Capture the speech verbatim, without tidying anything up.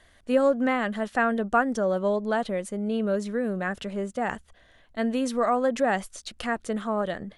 The old man had found a bundle of old letters in Nemo's room after his death, and these were all addressed to Captain Hawdon.